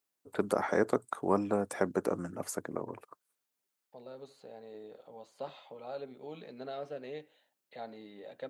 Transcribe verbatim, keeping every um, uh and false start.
تبدأ حياتك والّا تحب تأمِّن نَفْسك الأول؟ والله بُص، يعني هو الصح والعقل بيقول إن أنا مثلًا إيه، يعني أكمّل